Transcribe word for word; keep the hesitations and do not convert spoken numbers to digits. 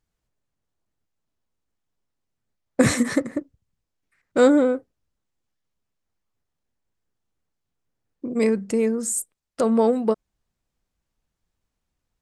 Aham. Meu Deus. Tomou um banho.